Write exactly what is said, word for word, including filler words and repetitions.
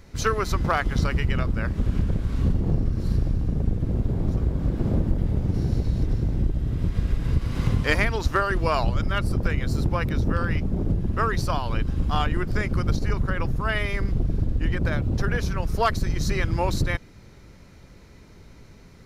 I'm sure with some practice I could get up there. It handles very well, and that's the thing, is this bike is very, very solid. Uh, you would think with a steel cradle frame, you get that traditional flex that you see in most standard